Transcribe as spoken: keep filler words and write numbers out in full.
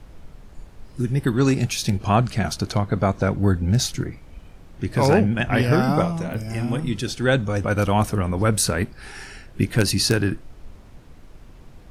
It would make a really interesting podcast to talk about that word mystery, because oh, I, I yeah, heard about that yeah. in what you just read by, by that author on the website, because he said it